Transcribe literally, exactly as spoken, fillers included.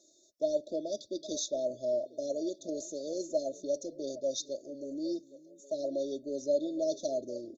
در کمک به کشورها برای توسعه ظرفیت بهداشت عمومی سرمایه گذاری نکرده ایم.